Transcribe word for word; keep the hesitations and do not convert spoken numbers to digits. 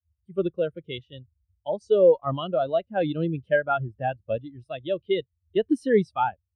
Thank you for the clarification. Also, Armando, I like how you don't even care about his dad's budget. You're just like, yo, kid, get the Series five.